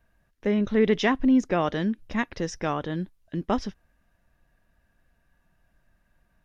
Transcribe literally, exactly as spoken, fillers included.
They include a Japanese garden, cactus garden, and butterfly gardens.